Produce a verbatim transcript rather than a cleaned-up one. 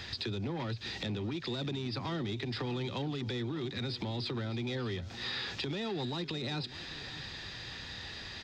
to the north, and the weak Lebanese army controlling only Beirut and a small surrounding area. Gemayel will likely ask